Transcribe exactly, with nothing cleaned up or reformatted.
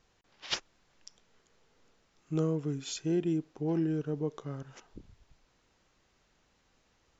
новые серии поли робокар